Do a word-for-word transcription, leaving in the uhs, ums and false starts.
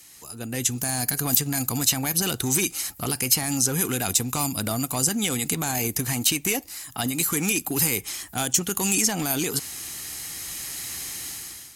Gần đây chúng ta, các cơ quan chức năng có một trang web rất là thú vị, đó là cái trang dấu hiệu lừa đảo chấm com. Ở đó nó có rất nhiều những cái bài thực hành chi tiết, ở những cái khuyến nghị cụ thể. À, chúng tôi có nghĩ rằng là liệu